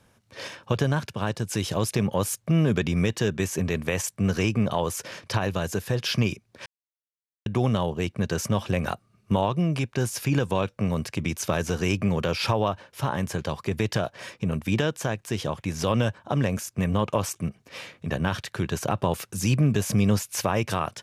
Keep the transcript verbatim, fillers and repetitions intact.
Heute Nacht breitet sich aus dem Osten über die Mitte bis in den Westen Regen aus. Teilweise fällt Schnee. In der Donau regnet es noch länger. Morgen gibt es viele Wolken und gebietsweise Regen oder Schauer, vereinzelt auch Gewitter. Hin und wieder zeigt sich auch die Sonne, am längsten im Nordosten. In der Nacht kühlt es ab auf sieben bis minus zwei Grad.